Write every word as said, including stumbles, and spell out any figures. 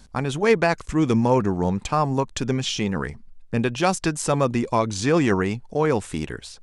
On his way back through the motor room, Tom looked to the machinery and adjusted some of the auxiliary oil feeders.